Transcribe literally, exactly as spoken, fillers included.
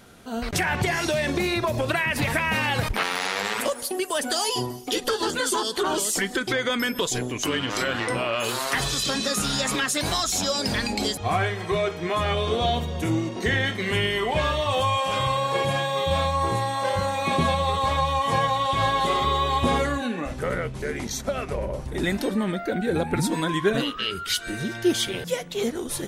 Chateando en vivo podrás viajar. Ups, vivo estoy. Y todos nosotros. Print el pegamento, hace tus sueños realidad. Haz tus fantasías más emocionantes. I got my love to keep me warm. Caracterizado. El entorno me cambia la personalidad. Explíquese. Ya quiero ser